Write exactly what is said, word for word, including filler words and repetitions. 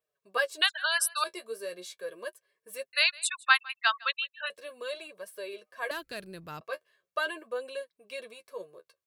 بچنن ٲس توتہِ گزٲرش کٔرمٕژ زِ تٔمۍ چھُ پننہِ کمپنی خٲطرٕ مٲلی وسٲیل کھڑا کرنہٕ باپتھ پنُن بنگلہٕ گِروی تھوٚومُت۔